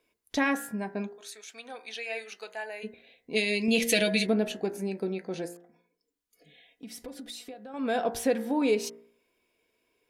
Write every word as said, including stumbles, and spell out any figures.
czas na ten kurs już minął i że ja już go dalej nie chcę robić, bo na przykład z niego nie korzystam. I w sposób świadomy obserwuję się